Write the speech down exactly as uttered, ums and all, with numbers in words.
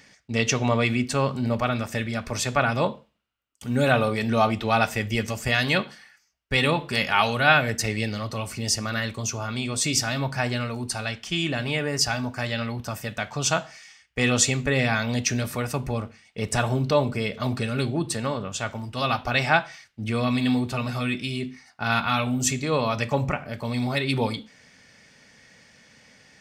De hecho, como habéis visto, no paran de hacer vías por separado. No era lo, lo habitual hace diez doce años, pero que ahora estáis viendo, ¿no? Todos los fines de semana él con sus amigos. Sí, sabemos que a ella no le gusta la esquí, la nieve, sabemos que a ella no le gustan ciertas cosas, pero siempre han hecho un esfuerzo por estar juntos, aunque, aunque no les guste, ¿no? O sea, como todas las parejas, yo a mí no me gusta a lo mejor ir a, a algún sitio de compra con mi mujer y voy.